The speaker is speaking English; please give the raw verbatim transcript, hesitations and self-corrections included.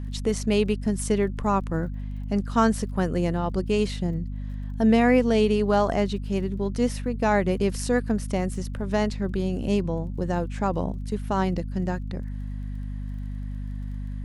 this may be considered proper, and consequently an obligation. A married lady, well educated, will disregard it if circumstances prevent her being able, without trouble, to find a conductor.